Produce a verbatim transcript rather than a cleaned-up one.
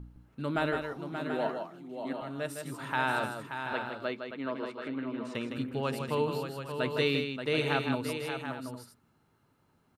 No matter, no matter who you are, you know, unless you have, like, like, like, you know, those criminally insane people, I suppose, like, they, they have no,